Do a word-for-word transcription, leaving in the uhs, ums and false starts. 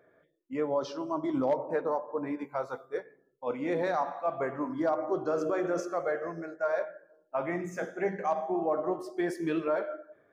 ये वॉशरूम अभी लॉक्ड है तो आपको नहीं दिखा सकते। और ये है आपका बेडरूम, ये आपको दस बाई दस का बेडरूम मिलता है। अगेन सेपरेट आपको वार्डरोब स्पेस मिल रहा है।